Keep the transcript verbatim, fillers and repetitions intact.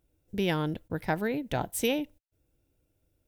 beyond recovery dot c a.